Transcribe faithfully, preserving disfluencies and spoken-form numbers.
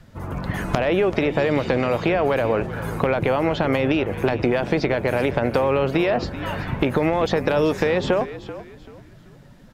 Para ello utilizaremos tecnología wearable, con la que vamos a medir la actividad física que realizan todos los días y cómo se traduce eso